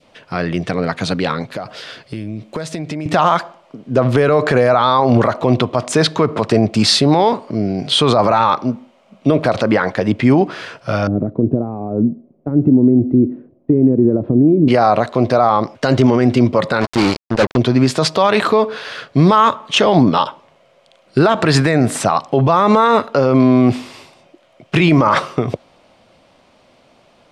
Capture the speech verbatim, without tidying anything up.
all'interno della Casa Bianca. In questa intimità davvero creerà un racconto pazzesco e potentissimo. Sosa avrà non carta bianca di più, eh, racconterà tanti momenti teneri della famiglia, racconterà tanti momenti importanti dal punto di vista storico, ma c'è un ma. La presidenza Obama, um, prima